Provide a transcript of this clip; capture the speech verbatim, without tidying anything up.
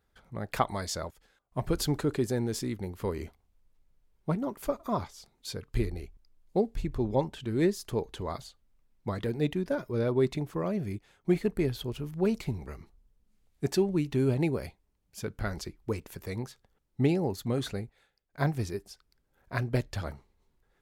And I cut myself. I'll put some cookies in this evening for you. Why not for us? Said Peony. All people want to do is talk to us. Why don't they do that while they're waiting for Ivy? We could be a sort of waiting room. It's all we do anyway, said Pansy. Wait for things. Meals, mostly. And visits. And bedtime.